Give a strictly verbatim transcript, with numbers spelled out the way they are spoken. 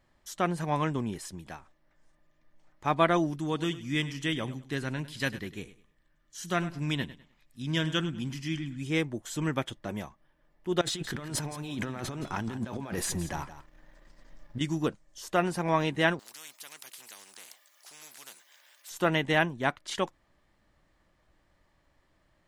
수단 상황을 논의했습니다. 바바라 우드워드 유엔 주재 영국 대사는 기자들에게 수단 국민은 이 년 전 민주주의를 위해 목숨을 바쳤다며 또다시 그런 상황이 일어나선 안 된다고 말했습니다. 미국은 수단 상황에 대한 우려 입장을 밝힌 가운데 국무부는 수단에 대한 약 칠억